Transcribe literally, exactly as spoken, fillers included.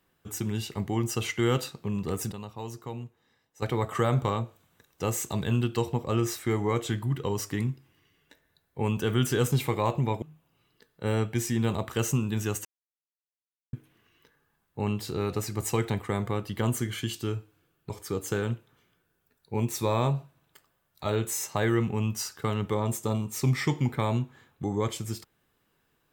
ziemlich am Boden zerstört. Und als sie dann nach Hause kommen, sagt aber Cramper, dass am Ende doch noch alles für Virgil gut ausging. Und er will zuerst nicht verraten, warum, äh, bis sie ihn dann erpressen, indem sie das Und äh, das überzeugt dann Cramper, die ganze Geschichte noch zu erzählen. Und zwar, als Hiram und Colonel Burns dann zum Schuppen kamen, wo Virgil sich